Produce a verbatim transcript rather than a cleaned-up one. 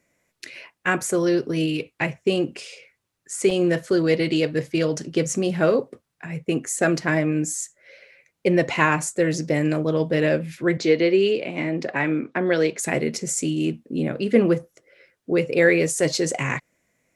Absolutely. I think seeing the fluidity of the field gives me hope. I think sometimes in the past there's been a little bit of rigidity, and I'm I'm really excited to see, you know, even with with areas such as ag